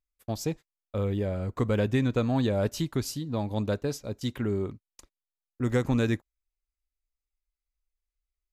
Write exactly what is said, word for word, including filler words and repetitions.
français. Il euh, y a Kobalade notamment, il y a Attic aussi dans Grande Lattès. Attic, le, le gars qu'on a découvert.